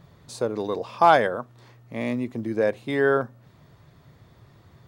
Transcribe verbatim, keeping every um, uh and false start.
Set it a little higher, and you can do that here.